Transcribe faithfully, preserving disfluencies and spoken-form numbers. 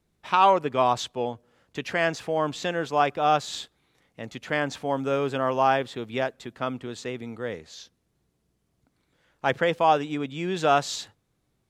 power of the gospel to transform sinners like us and to transform those in our lives who have yet to come to a saving grace. I pray, Father, that you would use us